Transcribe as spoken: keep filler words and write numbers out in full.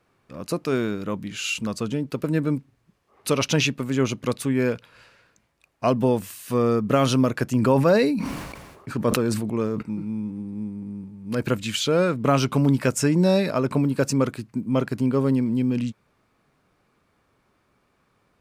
A co ty robisz na co dzień? To pewnie bym coraz częściej powiedział, że pracuję albo w branży marketingowej, chyba to jest w ogóle mm, najprawdziwsze, w branży komunikacyjnej, ale komunikacji market- marketingowej nie, nie mylić